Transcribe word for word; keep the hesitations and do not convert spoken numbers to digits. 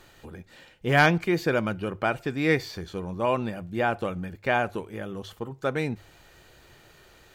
E anche se la maggior parte di esse sono donne avviate al mercato e allo sfruttamento